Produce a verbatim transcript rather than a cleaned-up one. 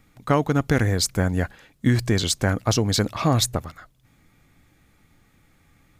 kaukana perheestään ja yhteisöstään asumisen haastavana.